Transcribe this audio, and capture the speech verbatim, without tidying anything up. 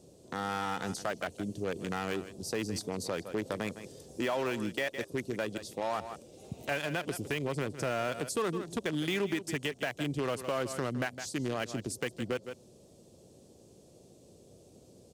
uh, and straight back into it. You know, the season's gone so quick. I think the older you get, the quicker they just fly. And, and that was the thing, wasn't it? Uh, it sort of took a little bit to get back into it, I suppose, from a match simulation perspective. But